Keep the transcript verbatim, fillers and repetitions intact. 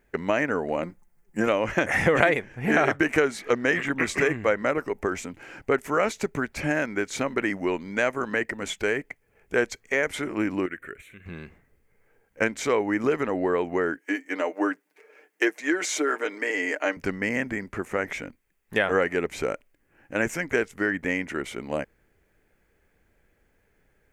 a minor one, you know. Right. Yeah. Because a major mistake by a medical person. But for us to pretend that somebody will never make a mistake, that's absolutely ludicrous. Mm-hmm. And so we live in a world where, you know, we're, if you're serving me, I'm demanding perfection, yeah. or I get upset. And I think that's very dangerous in life.